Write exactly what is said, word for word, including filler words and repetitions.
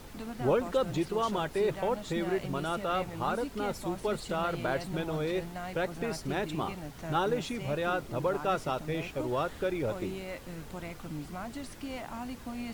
World cup જીતવા માટે hot favourite મનાતા ભારતના સુપરસ્ટાર બેટ્સમેનોએ પ્રેક્ટિસ મેચમાં નાલેશી ભર્યા ધબડકા સાથે શરૂઆત કરી હતી.